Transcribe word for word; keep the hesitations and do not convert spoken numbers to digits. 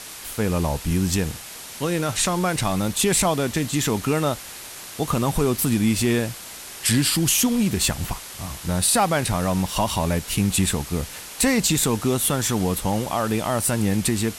费了老鼻子劲了。所以呢，上半场呢介绍的这几首歌呢，我可能会有自己的一些直抒胸臆的想法啊。那下半场让我们好好来听几首歌，这几首歌算是我从二零二三年这些